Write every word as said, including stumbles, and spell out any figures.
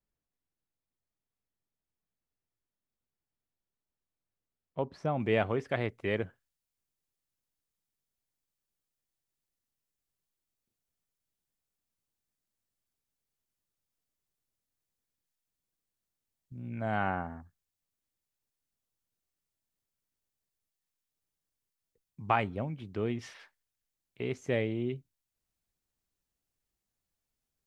Opção B, arroz carreteiro. Na Baião de dois. Esse aí